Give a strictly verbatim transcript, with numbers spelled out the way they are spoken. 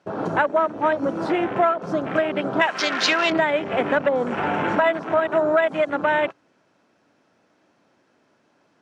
At one point with two props, including Captain Dewey Lake in the bin. Bonus point already in the bag.